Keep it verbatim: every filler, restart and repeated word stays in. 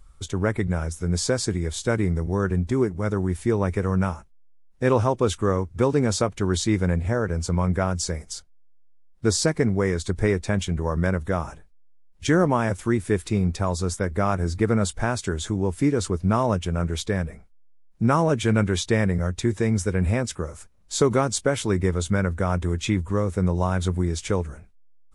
to recognize the necessity of studying the Word and do it whether we feel like it or not. It'll help us grow, building us up to receive an inheritance among God's saints. The second way is to pay attention to our men of God. Jeremiah three fifteen tells us that God has given us pastors who will feed us with knowledge and understanding. Knowledge and understanding are two things that enhance growth, so God specially gave us men of God to achieve growth in the lives of we as children.